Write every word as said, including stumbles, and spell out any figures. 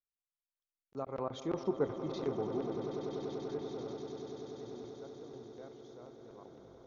La relació superfície-volum s'expressa en unitat de la inversa de l'àurea.